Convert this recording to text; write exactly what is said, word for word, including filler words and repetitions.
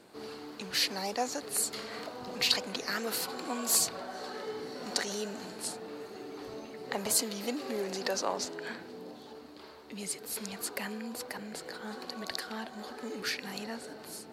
im Schneidersitz und strecken die Arme vor uns und drehen uns. Ein bisschen wie Windmühlen sieht das aus. Wir sitzen jetzt ganz, ganz gerade mit geradem Rücken im Schneidersitz